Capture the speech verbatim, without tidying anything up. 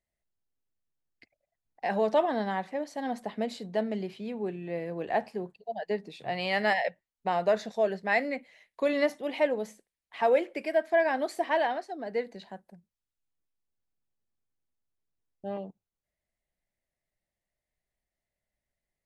هو طبعًا أنا عارفاه، بس أنا ما استحملش الدم اللي فيه وال والقتل وكده ما قدرتش، يعني أنا ما اقدرش خالص، مع إن كل الناس تقول حلو، بس حاولت كده أتفرج على نُص حلقة مثلًا ما قدرتش حتى. آه.